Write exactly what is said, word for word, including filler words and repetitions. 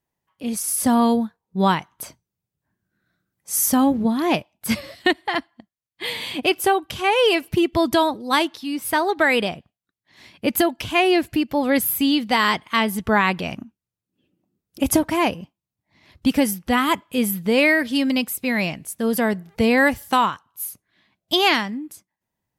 is so what? So what? It's okay if people don't like you celebrating. It's okay if people receive that as bragging. It's okay, because that is their human experience. Those are their thoughts. And